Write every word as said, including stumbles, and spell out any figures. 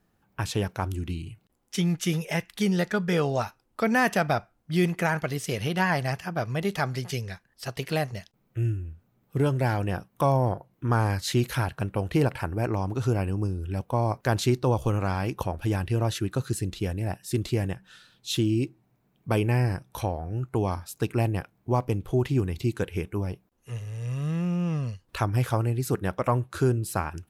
อาชญากรรมอยู่ดีจริงๆแอดกินและก็เบลอ่ะก็น่าจะแบบยืนกรานปฏิเสธให้ได้นะถ้าแบบไม่ได้ทำจริงๆอ่ะสติ๊กแลนด์เนี่ยอืมเรื่องราวเนี่ยก็มาชี้ขาดกันตรงที่หลักฐานแวดล้อมก็คือลายนิ้วมือแล้วก็การชี้ตัวคนร้ายของพยานที่รอดชีวิตก็คือซินเทียนี่แหละซินเทียเนี่ยชี้ใบหน้าของตัวสติ๊กแลนด์เนี่ยว่าเป็นผู้ที่อยู่ในที่เกิดเหตุด้วยทำให้เขาในที่สุดเนี่ยก็ต้องขึ้นศาล